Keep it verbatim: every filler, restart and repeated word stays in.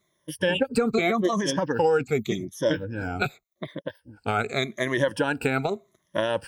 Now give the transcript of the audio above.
Don't, don't blow his cover. Forward thinking. So, yeah. All right. And, and we have John Campbell. Uh,